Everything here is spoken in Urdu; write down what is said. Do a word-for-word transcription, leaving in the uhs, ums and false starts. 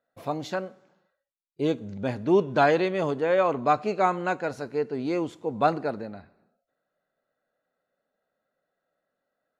فنکشن ایک محدود دائرے میں ہو جائے اور باقی کام نہ کر سکے تو یہ اس کو بند کر دینا ہے۔